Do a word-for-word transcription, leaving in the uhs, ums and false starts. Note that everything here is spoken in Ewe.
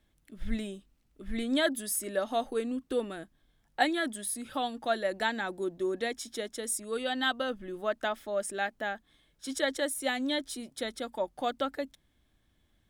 Ʋli, ʋli nye du si le Xɔxɔe nutome. Enye du si xɔ ŋkɔ le Ghana godoo ɖe tsitsetse si woyɔna be Ʋli Waterfalls la ta. Tsitsetse sia nye tsitsetse kɔkɔtɔ keŋ.